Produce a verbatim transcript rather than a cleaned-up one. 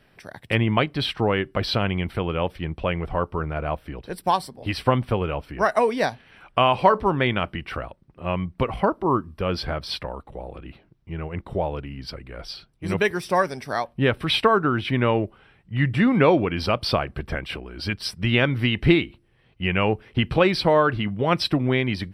contract. And he might destroy it by signing in Philadelphia and playing with Harper in that outfield. It's possible. He's from Philadelphia. Right. Oh, yeah. Uh, Harper may not be Trout, um, but Harper does have star quality, you know, and qualities, I guess. He's you know, a bigger star than Trout. Yeah, for starters, you know, you do know what his upside potential is. It's the M V P. You know, he plays hard. He wants to win. He's a